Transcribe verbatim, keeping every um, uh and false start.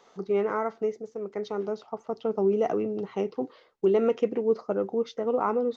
يعني أنا أعرف ناس مثلًا ما كانش عندها صحاب فترة طويلة أوي من حياتهم، ولمّا كبروا واتخرّجوا واشتغلوا عملوا